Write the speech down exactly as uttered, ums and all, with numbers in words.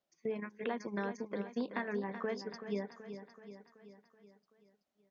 Se ven relacionados entre sí a lo largo de sus vidas.